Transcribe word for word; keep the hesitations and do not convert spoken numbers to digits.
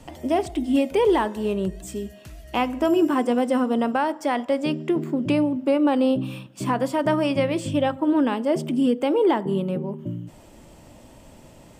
Just ঘিয়েতে লাগিয়ে নিচ্ছি। একদমই ভাজা ভাজা হবে না, বা চালটা যে একটু ফুটে উঠবে মানে সাদা সাদা হয়ে যাবে সেরকমও না, জাস্ট ঘিয়েতে আমি লাগিয়ে নেব।